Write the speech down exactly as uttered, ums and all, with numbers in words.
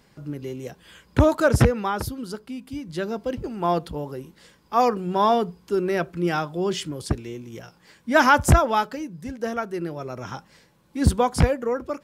में ले लिया। ठोकर से मासूम ज़की की जगह पर ही मौत हो गई और मौत ने अपनी आगोश में उसे ले लिया। यह हादसा वाकई दिल दहला देने वाला रहा। इस बॉक्साइड रोड पर